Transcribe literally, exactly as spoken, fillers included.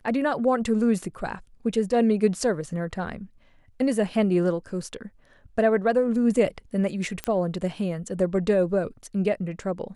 I do not want to lose the craft, which has done me good service in her time, and is a handy little coaster, but I would rather lose it than that you should fall into the hands of the Bordeaux boats and get into trouble.